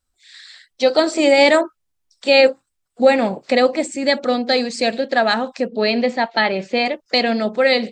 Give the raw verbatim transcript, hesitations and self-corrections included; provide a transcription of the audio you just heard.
Yo considero que, bueno, creo que sí de pronto hay ciertos trabajos que pueden desaparecer, pero no por el